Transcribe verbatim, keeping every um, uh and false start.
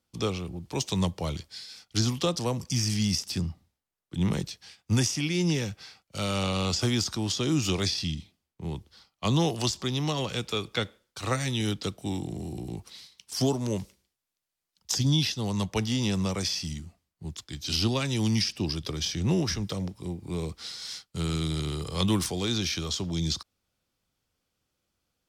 Даже вот просто напали. Результат вам известен. Понимаете? Население э, Советского Союза, России, вот, оно воспринимало это как крайнюю такую форму циничного нападения на Россию. Вот, сказать, желание уничтожить Россию. Ну, в общем, там э, э, Адольф Алаизович особо и не сказал.